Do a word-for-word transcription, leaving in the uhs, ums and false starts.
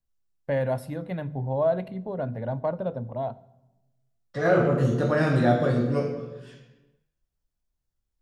pero ha sido quien empujó al equipo durante gran parte de la temporada. Claro, porque si te pones a mirar, por ejemplo,